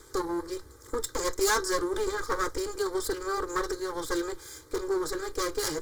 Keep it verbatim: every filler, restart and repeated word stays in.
तो होगी। कुछ एहतियात ज़रूरी है ख़वातीन के गुस्ल में और मर्द के गुस्ल में कि उनको गुस्ल में क्या क्या